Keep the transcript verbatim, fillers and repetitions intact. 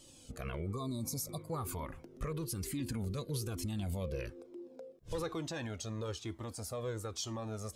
Kanał Goniec z Aquafor, producent filtrów do uzdatniania wody. Po zakończeniu czynności procesowych zatrzymany został